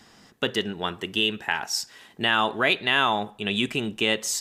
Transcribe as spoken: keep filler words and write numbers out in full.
but didn't want the Game Pass. Now, right now, you know, you can get